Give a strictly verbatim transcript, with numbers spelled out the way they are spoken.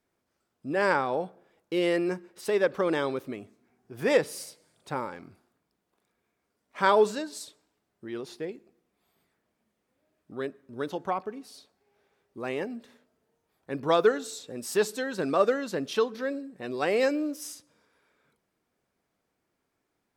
Now, in, say that pronoun with me, this time. Houses, real estate, rent, rental properties, land, and brothers and sisters and mothers and children and lands